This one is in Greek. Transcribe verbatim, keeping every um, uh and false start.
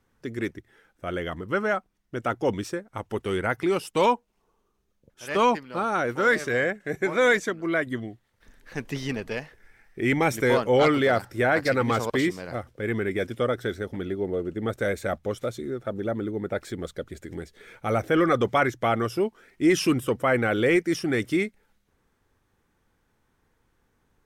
την Κρήτη, θα λέγαμε. Βέβαια, μετακόμισε από το Ηράκλειο στο... στο... Α, εδώ είσαι, ε. εδώ είσαι, πουλάκι μου. Τι γίνεται, Είμαστε λοιπόν, όλοι άκουτα, αυτιά για να μας πεις. Α, περίμενε, γιατί τώρα ξέρεις, έχουμε λίγο. Επειδή είμαστε σε απόσταση, θα μιλάμε λίγο μεταξύ μας κάποιες στιγμές. Αλλά θέλω να το πάρεις πάνω σου. Ήσουν στο Final Eight, ήσουν εκεί.